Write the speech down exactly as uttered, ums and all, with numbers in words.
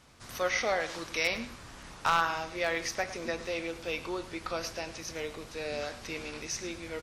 For sure a good game. Uh, we are expecting that they will play good because Tent is a very good uh, team in this league. We were